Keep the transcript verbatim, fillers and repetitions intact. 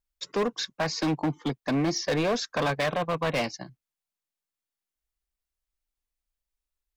Els turcs va ser un conflicte més seriós que la guerra bavaresa.